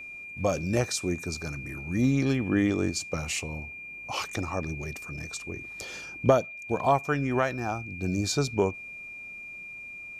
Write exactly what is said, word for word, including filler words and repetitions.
But next week is going to be really, really special. Oh, I can hardly wait for next week. But we're offering you right now Denise's book,